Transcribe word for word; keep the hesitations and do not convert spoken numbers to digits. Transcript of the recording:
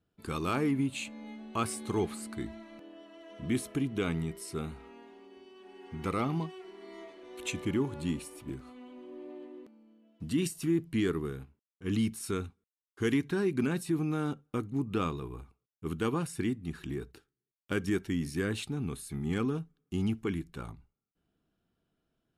Николаевич Островский. Бесприданница. Драма в четырех действиях. Действие первое. Лица. Харита Игнатьевна Агудалова, вдова средних лет, одета изящно, но смело и не по летам.